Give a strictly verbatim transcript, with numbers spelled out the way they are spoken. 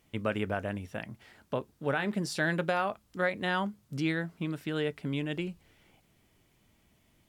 anybody about anything. But what I'm concerned about right now, dear hemophilia community,